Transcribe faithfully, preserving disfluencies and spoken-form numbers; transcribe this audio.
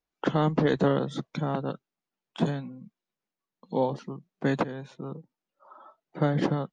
Trumpeter's cut chain was Beatty's feature.